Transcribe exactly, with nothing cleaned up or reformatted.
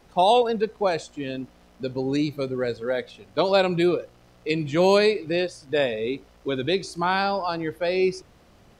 call into question the belief of the resurrection. Don't let them do it. Enjoy this day with a big smile on your face.